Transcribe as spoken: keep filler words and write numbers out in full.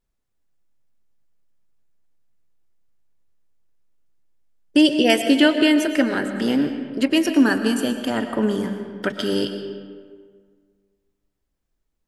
Sí, y es que yo pienso que más bien, yo pienso que más bien sí hay que dar comida, porque